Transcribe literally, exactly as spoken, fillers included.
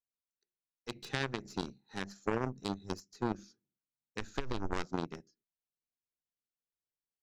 A cavity had formed in his tooth; a filling was needed.